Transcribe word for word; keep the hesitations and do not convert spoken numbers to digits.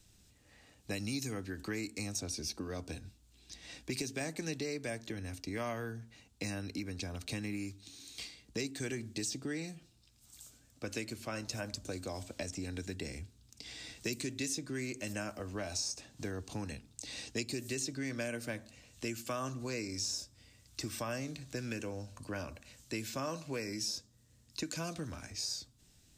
that neither of your great ancestors grew up in. Because back in the day, back during F D R and even John F. Kennedy, they could disagree, but they could find time to play golf at the end of the day. They could disagree and not arrest their opponent. They could disagree. As a matter of fact, they found ways to find the middle ground. They found ways to compromise.